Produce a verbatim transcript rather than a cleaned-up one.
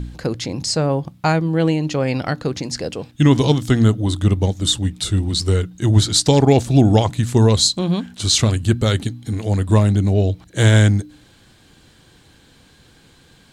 coaching. So I'm really enjoying our coaching schedule. You know, the other thing that was good about this week too was that it was it started off a little rocky for us, mm-hmm. just trying to get back in, in, on a grind and all. And